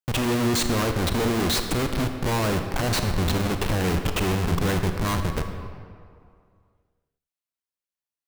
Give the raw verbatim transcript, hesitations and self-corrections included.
During this night as many as thirty-five passengers in the carriage during the greater part of it.